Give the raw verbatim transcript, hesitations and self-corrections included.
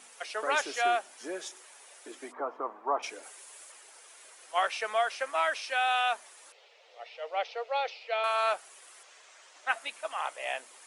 Russia, Russia. Exist is because of Russia. Marsha, Marsha, Marsha. Russia, Russia, Russia. I mean, come on, man.